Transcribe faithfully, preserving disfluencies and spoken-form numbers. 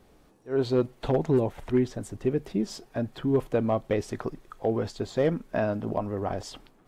There is a total of three sensitivities, and two of them are basically always the same and one varies.